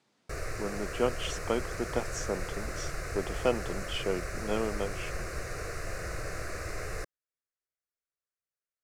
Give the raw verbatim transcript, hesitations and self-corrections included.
When the judge spoke the death sentence, the defendant showed no emotion.